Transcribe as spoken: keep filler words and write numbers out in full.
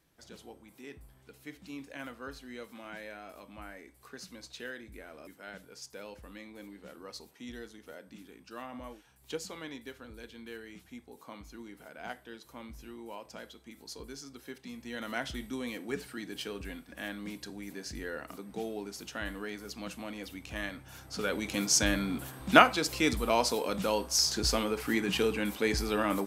That's just what we did. The fifteenth anniversary of my uh, of my Christmas charity gala. We've had Estelle from England, we've had Russell Peters, we've had D J Drama. Just so many different legendary people come through. We've had actors come through, all types of people. So this is the fifteenth year, and I'm actually doing it with Free the Children and Me to We this year. The goal is to try and raise as much money as we can so that we can send not just kids but also adults to some of the Free the Children places around the world.